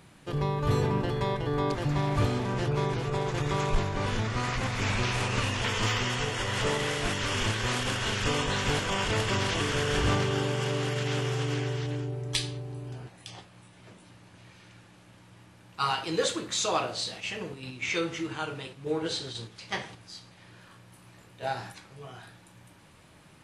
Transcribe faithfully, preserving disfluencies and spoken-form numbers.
Uh, in this week's sawdust session, we showed you how to make mortises and tenons. And, uh, I want to